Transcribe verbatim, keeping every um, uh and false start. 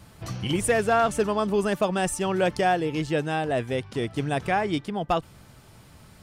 Il est seize heures, c'est le moment de vos informations locales et régionales avec Kim Lacaille. Et Kim, on parle